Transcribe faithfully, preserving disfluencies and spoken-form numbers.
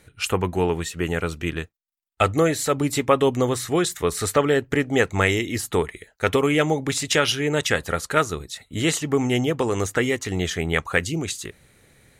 чтобы голову себе не разбили. Одно из событий подобного свойства составляет предмет моей истории, которую я мог бы сейчас же и начать рассказывать, если бы мне не было настоятельнейшей необходимости